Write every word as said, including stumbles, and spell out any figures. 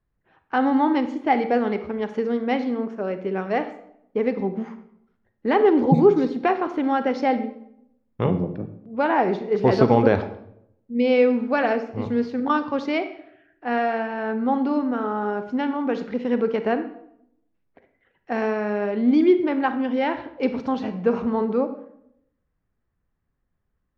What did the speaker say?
À un moment, même si ça allait pas dans les premières saisons, imaginons que ça aurait été l'inverse, il y avait Gros Goût. Là, même Gros Goût, je me suis pas forcément attachée à lui. Non, non pas. Voilà, je, je Trop l'adore secondaire. toujours. Mais voilà, Hum. je me suis moins accrochée. Euh, Mando, m'a- finalement, bah, j'ai préféré Bo-Katan. Euh, limite même l'armurière, et pourtant j'adore Mando.